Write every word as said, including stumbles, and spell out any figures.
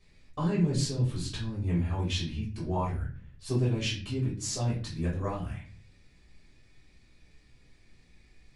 I myself was telling him how he should heat the water so that I should give its sight to the other eye.